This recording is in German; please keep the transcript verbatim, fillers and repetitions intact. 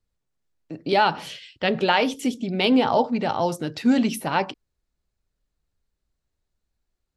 ja, dann gleicht sich die Menge auch wieder aus. Natürlich sage